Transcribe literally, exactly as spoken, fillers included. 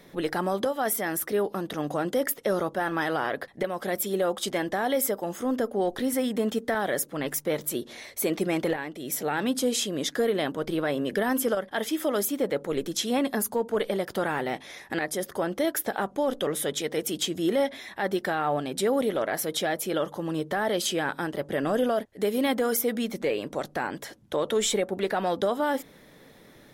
Republica Moldova se înscriu într-un context european mai larg. Democrațiile occidentale se confruntă cu o criză identitară, spun experții. Sentimentele anti-islamice și mișcările împotriva imigranților ar fi folosite de politicieni în scopuri electorale. În acest context, aportul societății civile, adică a O N G-urilor, asociațiilor comunitare și a antreprenorilor, devine deosebit de important. Totuși, Republica Moldova